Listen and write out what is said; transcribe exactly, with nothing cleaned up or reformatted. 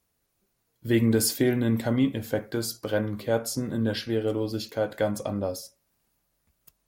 Wegen des fehlenden Kamineffektes brennen Kerzen in der Schwerelosigkeit ganz anders.